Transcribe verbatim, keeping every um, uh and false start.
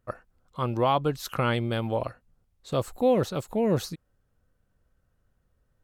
on Robert's crime memoir. So of course, of course,